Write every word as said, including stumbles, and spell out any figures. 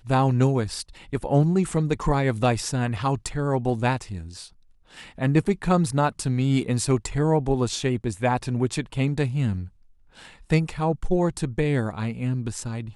Thou knowest, if only from the cry of thy Son, how terrible that is. And if it comes not to me in so terrible a shape as that in which it came to him, think how poor to bear I am beside